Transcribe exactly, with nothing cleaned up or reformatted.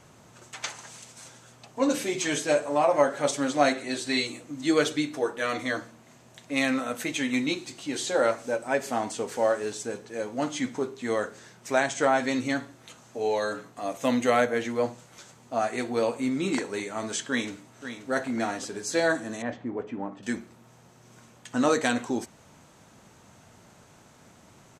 One of the features that a lot of our customers like is the U S B port down here. And a feature unique to Kyocera that I've found so far is that uh, once you put your flash drive in here, or uh, thumb drive as you will, uh, it will immediately on the screen recognize that it's there and ask you what you want to do. Another kind of cool